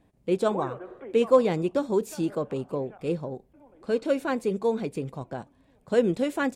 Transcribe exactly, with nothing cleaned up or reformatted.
李莊話：被告人亦都好似個被告，幾好。佢推翻證供係正確㗎，佢唔推翻